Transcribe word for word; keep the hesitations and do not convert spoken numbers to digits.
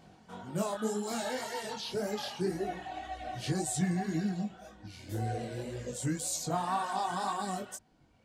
L'amour est cherché, Jésus, Jésus saint.